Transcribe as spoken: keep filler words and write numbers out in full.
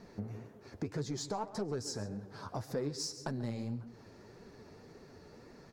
Because you stop to listen, a face, a name,